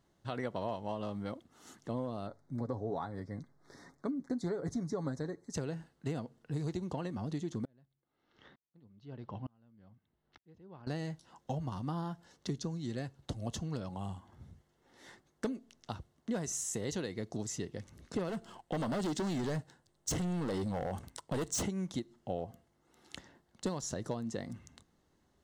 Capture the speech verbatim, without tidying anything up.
下呢個爸爸媽媽啦咁樣，咁啊覺得好玩嘅已經。咁跟住咧，你知唔知我問仔咧？之後咧，你又你佢點講？你媽媽最中意做咩咧？跟住唔知啊，你講下啦咁樣。你哋話咧，我媽媽最中意咧同我沖涼啊。咁啊，因為係寫出嚟嘅故事嚟嘅。佢話咧，我媽媽最中意咧清理我或者清潔我，將我洗乾淨。